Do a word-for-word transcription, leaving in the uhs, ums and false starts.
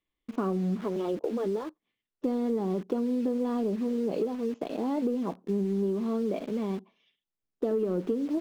Phòng hàng ngày của mình á, cho nên là trong tương lai thì Hương nghĩ là Hương sẽ đi học, ừm, nhiều hơn để mà trau dồi kiến thức.